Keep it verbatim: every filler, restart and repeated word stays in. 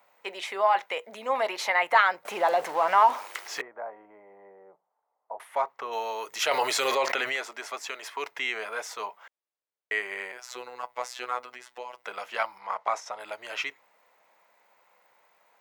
sedici volte, di numeri ce n'hai tanti dalla tua, no? Sì, dai, ho fatto, diciamo, mi sono tolte le mie soddisfazioni sportive, adesso eh, sono un appassionato di sport e la fiamma passa nella mia città.